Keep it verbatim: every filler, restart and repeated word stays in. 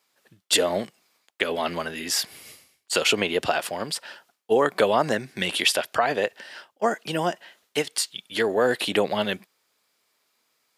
don't go on one of these social media platforms, or go on them, make your stuff private. Or, you know what, if it's your work, you don't want to